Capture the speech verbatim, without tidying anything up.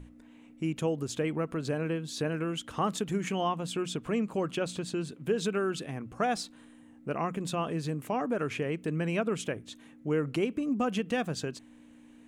He told the state representatives, senators, constitutional officers, Supreme Court justices, visitors, and press that Arkansas is in far better shape than many other states, where gaping budget deficits